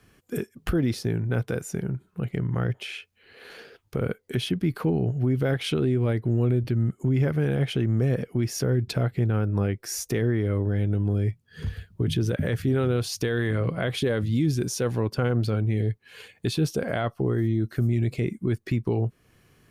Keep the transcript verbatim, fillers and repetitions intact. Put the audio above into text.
pretty soon, not that soon, like in March. But it should be cool. We've actually like wanted to, we haven't actually met. We started talking on like Stereo randomly, which is, if you don't know Stereo, actually I've used it several times on here. It's just an app where you communicate with people